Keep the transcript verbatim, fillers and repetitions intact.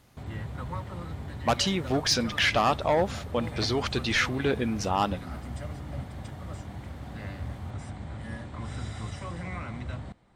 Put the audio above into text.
Matti wuchs in Gstaad auf und besuchte die Schule in Saanen.